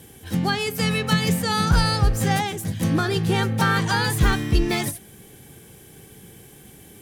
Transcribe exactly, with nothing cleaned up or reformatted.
Why is everybody so obsessed? Money can't buy us happiness.